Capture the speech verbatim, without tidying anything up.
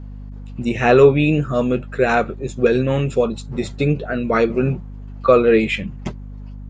The Halloween hermit crab is well known for its distinct and vibrant coloration.